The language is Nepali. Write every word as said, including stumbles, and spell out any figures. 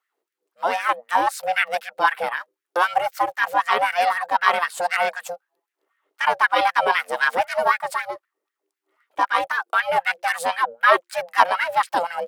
म यहाँ दस मिनेटदेखि पर्खेर अमृतसरतर्फ जाने रेलहरूका बारेमा सोधिरहेको छु, तर तपाईले त मलाई जवाफै दिनुभएको छैन। तपाई त अन्य व्यक्तिहरूसँग बातचित गर्नमै व्यस्त हुनुहुन्छ।